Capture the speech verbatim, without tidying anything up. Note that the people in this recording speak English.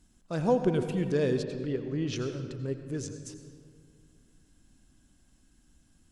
I hope in a few days to be at leisure and to make visits.